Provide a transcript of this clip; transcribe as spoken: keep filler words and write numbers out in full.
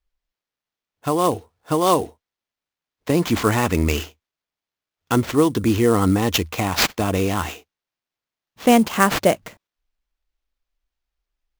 Hello, hello. Thank you for having me. I'm thrilled to be here on Magic Cast dot A I. Fantastic.